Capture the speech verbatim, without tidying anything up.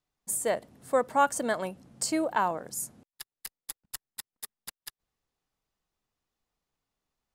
Sit for approximately two hours.